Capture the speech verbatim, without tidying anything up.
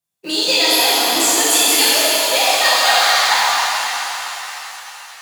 見てなさい、私の実力。